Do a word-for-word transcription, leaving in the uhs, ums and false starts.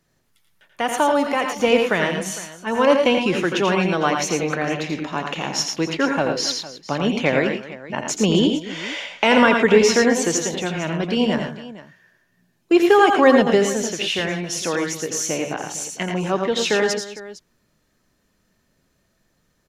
That's all we've got today, friends. I want to thank you for joining the Life-Saving Gratitude podcast with your host, Bunny Terry, that's me, and my producer and assistant, Johanna Medina. We feel like we're in the business of sharing the stories that save us, and we hope you'll share us